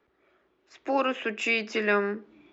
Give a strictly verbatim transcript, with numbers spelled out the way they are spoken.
споры с учителем